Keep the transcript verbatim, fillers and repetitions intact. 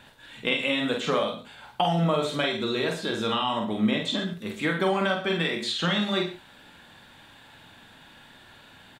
in the truck. Almost made the list as an honorable mention. If you're going up into extremely